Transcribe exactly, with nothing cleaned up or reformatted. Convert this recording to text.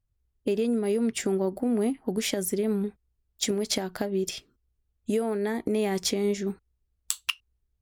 eri enyuma y'omucungwa gumwe ogushaziremu kimwe kya kabiri yoona neya kyenju.